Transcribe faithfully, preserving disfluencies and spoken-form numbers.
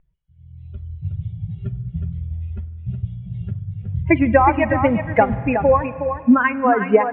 Has your dog ever been skunked before? Mine was, yes.